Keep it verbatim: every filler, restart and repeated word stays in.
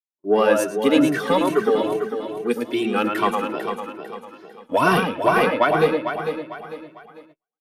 was getting comfortable with being uncomfortable. Why? Why? Why do they? Why do they?